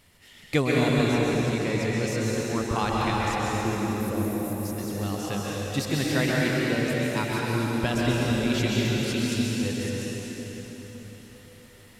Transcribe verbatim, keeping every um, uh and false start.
going on as you guys are listening to more podcasts as well. So just going to try to give you guys the absolute best information.